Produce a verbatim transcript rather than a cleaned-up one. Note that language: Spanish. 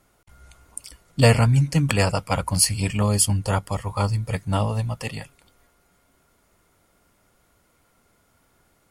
La herramienta empleada para conseguirlo es un trapo arrugado impregnado de material.